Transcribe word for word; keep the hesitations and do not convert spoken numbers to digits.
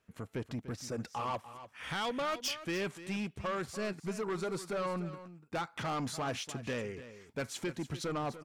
for fifty percent off. How much? fifty percent. Visit Rosetta Stone dot com slash today. That's fifty percent off